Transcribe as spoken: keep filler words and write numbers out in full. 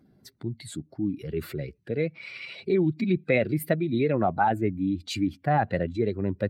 spunti su cui riflettere e utili per ristabilire una base di civiltà, per agire con empatia